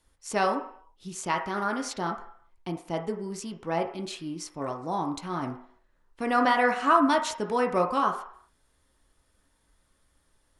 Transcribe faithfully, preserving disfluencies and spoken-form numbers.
So he sat down on a stump and fed the Woozy bread and cheese for a long time, for no matter how much the boy broke off,